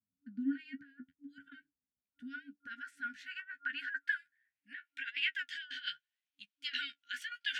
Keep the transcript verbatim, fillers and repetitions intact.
अधुना यथा पूर्वं त्वं तव संशयं परिहर्तुं न प्रायतथाः इत्यहम् असन्तुष्टः